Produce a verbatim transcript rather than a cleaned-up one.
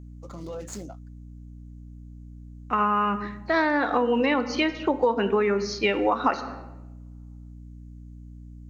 有更多的技能。啊、呃，但呃我没有接触过很多游戏，我好像